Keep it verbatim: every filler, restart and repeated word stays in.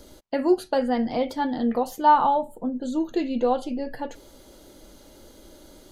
Er wuchs bei seinen Eltern in Goslar auf und besuchte die dortige katholische